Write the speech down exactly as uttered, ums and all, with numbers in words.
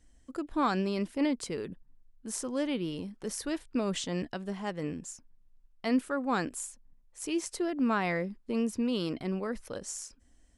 Look upon the infinitude, the solidity, the swift motion of the heavens, and for once cease to admire things mean and worthless.